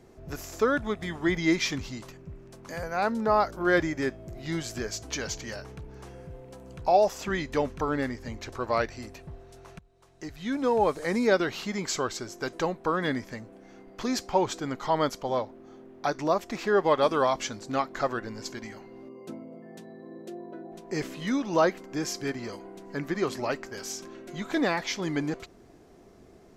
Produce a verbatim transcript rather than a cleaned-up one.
The third would be radiation heat, and I'm not ready to use this just yet. All three don't burn anything to provide heat. If you know of any other heating sources that don't burn anything, please post in the comments below. I'd love to hear about other options not covered in this video. If you liked this video, and videos like this, you can actually manipulate